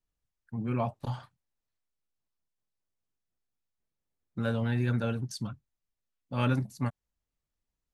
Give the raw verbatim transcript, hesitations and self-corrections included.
بيقولوا على الطه. لا الأغنية دي جامدة أوي، لازم تسمعها. اه لازم تسمعها.